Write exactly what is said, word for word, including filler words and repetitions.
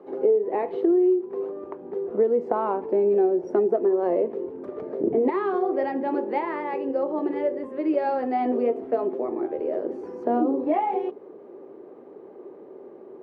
is actually really soft and, you know, sums up my life. And now that I'm done with that, I can go home and edit this video, and then we have to film four more videos. So, yay!